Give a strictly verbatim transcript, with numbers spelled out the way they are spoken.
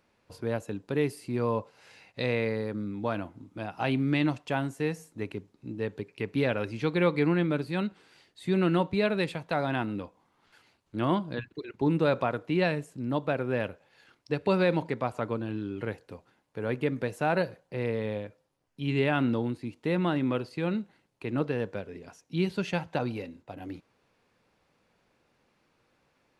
veas el precio, eh, bueno, hay menos chances de que, de que pierdas. Y yo creo que en una inversión, si uno no pierde, ya está ganando, ¿no? El, el punto de partida es no perder. Después vemos qué pasa con el resto, pero hay que empezar eh, ideando un sistema de inversión que no te dé pérdidas. Y eso ya está bien para mí.